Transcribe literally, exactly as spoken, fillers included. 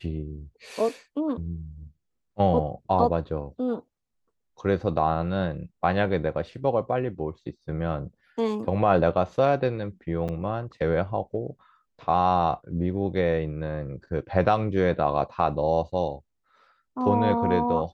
그치. 어, 응, 음. 어, 어, 아, 어, 맞아. 응, 그래서 나는 만약에 내가 십억을 빨리 모을 수 있으면 응, 정말 내가 써야 되는 비용만 제외하고 다 미국에 있는 그 배당주에다가 다 넣어서 돈을 어, 그래도